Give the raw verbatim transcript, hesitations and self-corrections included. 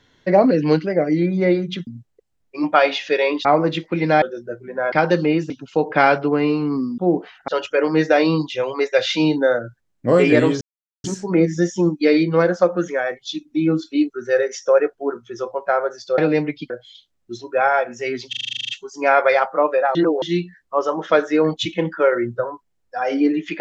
Legal mesmo, muito legal. E, e aí, tipo, em um país diferente, aula de culinária, da culinária, cada mês tipo, focado em, pô, então, tipo, era um mês da Índia, um mês da China, e aí Olha eram isso. cinco meses, assim, e aí não era só cozinhar, a gente lia os livros, era história pura, o professor contava as histórias, eu lembro que dos lugares, aí a gente cozinhava, aí a prova era, hoje nós vamos fazer um chicken curry, então, aí ele ficava